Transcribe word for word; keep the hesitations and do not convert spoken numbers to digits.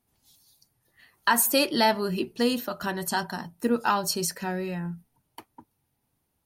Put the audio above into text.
At state level he played for Karnataka throughout his career.